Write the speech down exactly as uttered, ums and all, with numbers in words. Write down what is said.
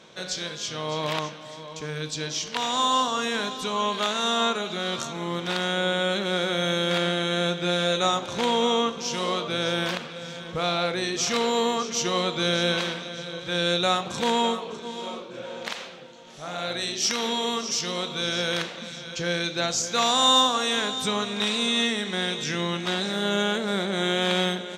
چشام که چشمای تو غرق خونه، دلم خون شده پریشون شده، دلم خون پریشون شده که دستای تو نیمه جونه.